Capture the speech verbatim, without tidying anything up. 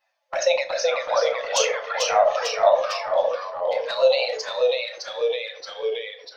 I think it, I think it was an issue for sure, for sure, for sure. Ability, ability, ability, ability.